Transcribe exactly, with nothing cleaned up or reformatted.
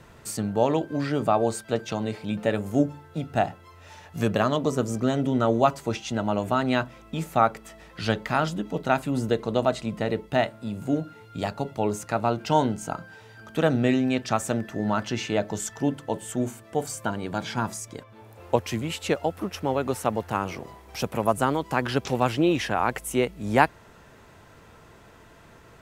symbolu używało splecionych liter W i P. Wybrano go ze względu na łatwość namalowania i fakt, że każdy potrafił zdekodować litery P i W jako Polska walcząca, które mylnie czasem tłumaczy się jako skrót od słów Powstanie Warszawskie. Oczywiście oprócz małego sabotażu przeprowadzano także poważniejsze akcje, jak